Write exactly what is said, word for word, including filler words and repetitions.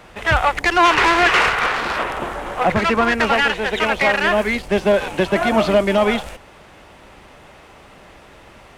Efectivament, nosaltres des d'aquí a Montserrat Ambinovis, des d'aquí a Montserrat Ambinovis,